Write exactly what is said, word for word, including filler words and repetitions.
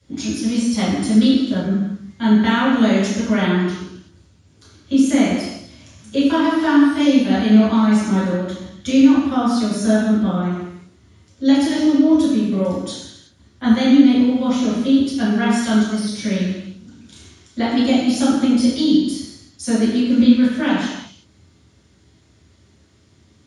entrance of his tent to meet them and bowed low to the ground. He said, "If I have found favour in your eyes, my lord, do not pass your servant by. Let a little water be brought, and then you may all wash your feet and rest under this tree. Let me get you something to eat, so that you can be refreshed."